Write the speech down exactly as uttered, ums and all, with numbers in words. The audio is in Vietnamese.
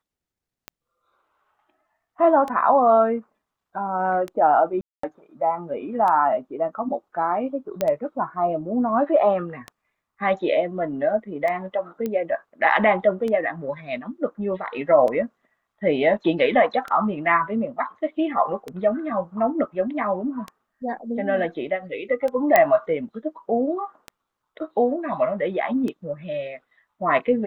Hello Thảo ơi, ờ, trời ơi bây giờ chị đang nghĩ là chị đang có một cái cái chủ đề rất là hay mà muốn nói với em nè. Hai chị em mình á, thì đang trong cái giai đoạn đã đang trong cái giai đoạn mùa hè nóng nực như vậy rồi á, thì á, chị nghĩ là chắc ở miền Nam với miền Bắc cái khí hậu nó cũng giống nhau, nóng nực giống nhau đúng không? Dạ Cho đúng nên rồi. là chị đang nghĩ tới cái vấn đề mà tìm cái thức uống á, thức uống nào mà nó để giải nhiệt mùa hè, ngoài cái